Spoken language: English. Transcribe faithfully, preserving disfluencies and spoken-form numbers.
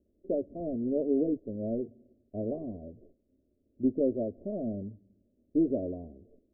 It's our time. You know what we're wasting, right? Our lives. Because our time is our lives.